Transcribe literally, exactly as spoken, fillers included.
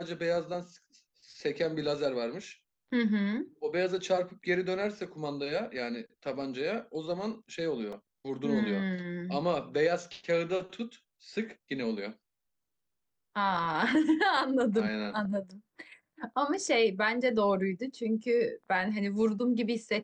sadece beyazdan seken bir lazer varmış. Hı hı. O beyaza çarpıp geri dönerse kumandaya, yani tabancaya, o zaman şey oluyor. Vurdun hmm. oluyor. Ama beyaz kağıda tut, sık, yine oluyor. Aa, anladım, Aynen. anladım. Ama şey bence doğruydu çünkü ben hani vurdum gibi hissettim.